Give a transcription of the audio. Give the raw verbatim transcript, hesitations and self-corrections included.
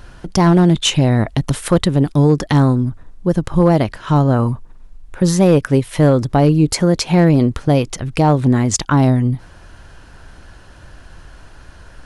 down on a chair at the foot of an old elm with a poetic hollow, prosaically filled by a utilitarian plate of galvanized iron.